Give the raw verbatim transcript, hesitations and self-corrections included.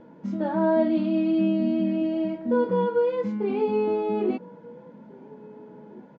Стали кто-то выстрелить.